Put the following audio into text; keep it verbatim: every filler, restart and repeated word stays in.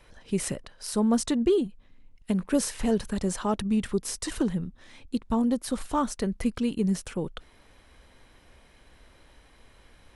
he said. So must it be. And Chris felt that his heartbeat would stifle him. It pounded so fast and thickly in his throat.